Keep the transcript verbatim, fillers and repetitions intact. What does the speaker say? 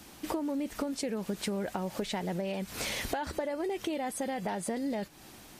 کوم امید کوم چې روغ جوړ او خوشاله وي. په خبرونه کې را سره د ځل